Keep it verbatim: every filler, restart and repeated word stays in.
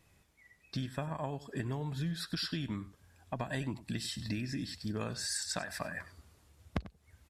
Die war auch enorm süß geschrieben, aber eigentlich lese ich lieber Sci-Fi.